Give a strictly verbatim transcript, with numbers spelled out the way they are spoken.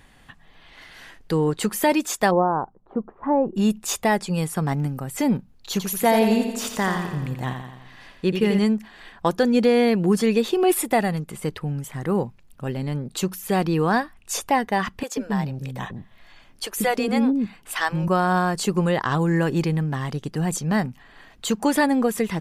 또 죽살이 치다와 죽살이 치다 중에서 맞는 것은 죽살이 치다입니다. 이 표현은 어떤 일에 모질게 힘을 쓰다라는 뜻의 동사로 원래는 죽살이와 치다가 합해진 말입니다. 죽살이는 삶과 죽음을 아울러 이르는 말이기도 하지만 죽고 사는 것을